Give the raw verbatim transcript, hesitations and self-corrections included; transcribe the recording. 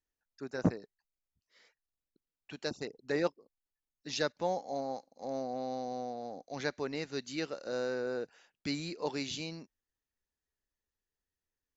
Tout à fait, tout à fait. D'ailleurs, Japon en, en- en japonais veut dire euh, pays origine.